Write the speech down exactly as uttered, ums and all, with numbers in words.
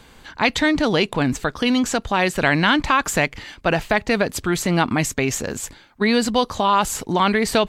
I turn to Lakewinds for cleaning supplies that are non-toxic but effective at sprucing up my spaces. Reusable cloths, laundry soap